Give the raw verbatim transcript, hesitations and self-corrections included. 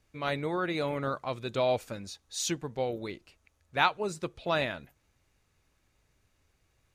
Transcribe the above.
minority owner of the Dolphins Super Bowl week. That was the plan.